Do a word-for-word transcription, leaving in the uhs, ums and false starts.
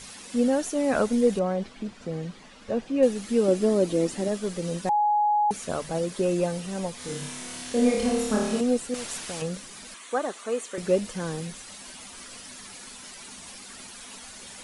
He no sooner opened the door and peeped in, though few of the fewer villagers had ever been invited to do so by the gay young Hamilton, than your tongue spontaneously exclaimed, "What a place for good times!"